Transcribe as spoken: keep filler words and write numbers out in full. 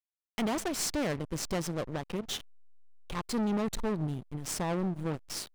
And as I stared at this desolate wreckage, Captain Nemo told me in a solemn voice,